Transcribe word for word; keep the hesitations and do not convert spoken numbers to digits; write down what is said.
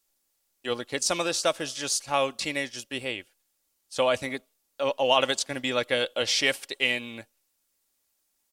the older kids. Some of this stuff is just how teenagers behave. So I think it, a, a lot of it's going to be like a, a shift in